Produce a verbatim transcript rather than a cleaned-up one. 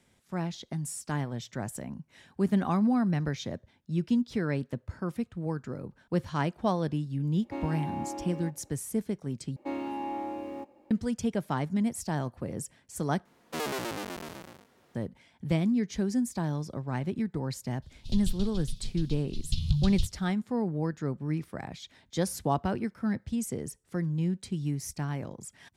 fresh and stylish dressing. With an Armoire membership, you can curate the perfect wardrobe with high-quality, unique brands tailored specifically to you. Simply take a five-minute style quiz, select it, then your chosen styles arrive at your doorstep in as little as two days. When it's time for a wardrobe refresh, just swap out your current pieces for new-to-you styles.